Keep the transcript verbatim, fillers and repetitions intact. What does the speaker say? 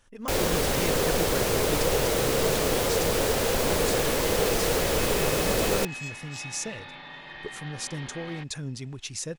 It might be nice to hear everybody not alone from the things he said, but from the stentorian tones in which he said